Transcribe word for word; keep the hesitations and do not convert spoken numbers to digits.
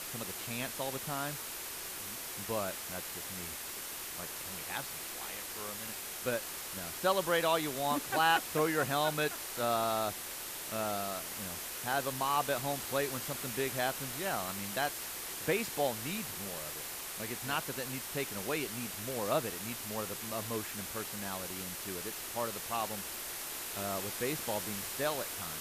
some of the chants all the time, but that's just me. Like, can we have some quiet for a minute? But no, celebrate all you want, clap, throw your helmets, uh, uh, you know, have a mob at home plate when something big happens. Yeah, I mean, that's, baseball needs more of it. Like, it's not that that needs taken away, it needs more of it. It needs more of the emotion and personality into it. It's part of the problem uh, with baseball being stale at times.